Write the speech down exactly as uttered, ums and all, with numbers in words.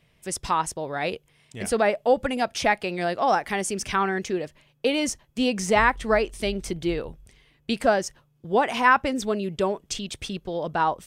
if it's possible, right? Yeah. And so by opening up checking, you're like, oh, that kind of seems counterintuitive. It is the exact right thing to do, because what happens when you don't teach people about